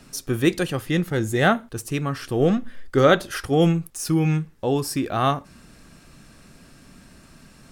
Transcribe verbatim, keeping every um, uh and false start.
Es bewegt euch auf jeden Fall sehr, das Thema Strom. Gehört Strom zum O C R?